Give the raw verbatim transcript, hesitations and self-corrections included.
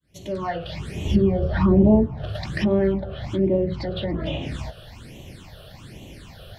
Mister Like, he is humble, kind, and goes to church.